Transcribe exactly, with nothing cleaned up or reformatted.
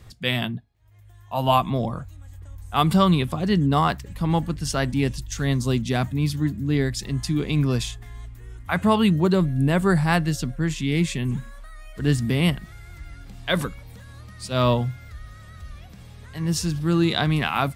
this band a lot more. I'm telling you, if I did not come up with this idea to translate Japanese lyrics into English, I probably would have never had this appreciation for this band ever. So, and this is really, I mean, I've